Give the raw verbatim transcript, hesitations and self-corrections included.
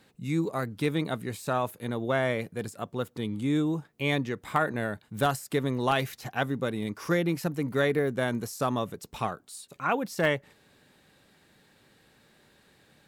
you are giving of yourself in a way that is uplifting you and your partner, thus giving life to everybody and creating something greater than the sum of its parts. I would say